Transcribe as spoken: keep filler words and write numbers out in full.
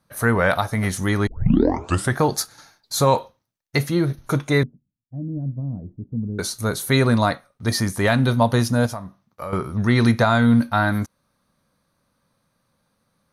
freeway, I think is really difficult. So if you could give any advice to somebody that's, that's feeling like this is the end of my business, I'm uh, really down, and